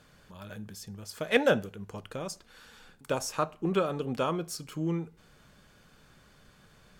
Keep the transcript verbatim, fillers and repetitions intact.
mal ein bisschen was verändern wird im Podcast. Das hat unter anderem damit zu tun,